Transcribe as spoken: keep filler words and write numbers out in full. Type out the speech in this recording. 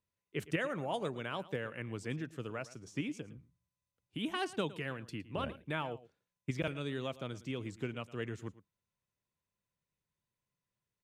If Darren Waller went out there and was injured for the rest of the season, he has no guaranteed money. Right. Now, he's got another year left on his deal. He's good enough the Raiders would